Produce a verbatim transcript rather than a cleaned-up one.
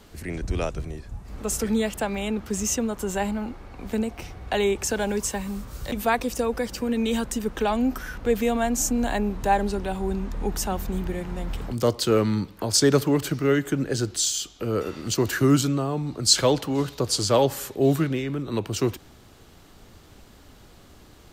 vrienden toelaat of niet. Dat is toch niet echt aan mij in de positie om dat te zeggen, vind ik. Allee, ik zou dat nooit zeggen. Vaak heeft dat ook echt gewoon een negatieve klank bij veel mensen. En daarom zou ik dat gewoon ook zelf niet gebruiken, denk ik. Omdat um, als zij dat woord gebruiken, is het uh, een soort geuzennaam, een scheldwoord dat ze zelf overnemen en op een soort